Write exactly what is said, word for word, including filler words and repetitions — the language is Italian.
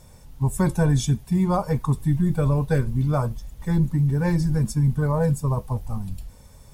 L'offerta ricettiva è costituita da hotel, villaggi, camping e residence ed in prevalenza da appartamenti.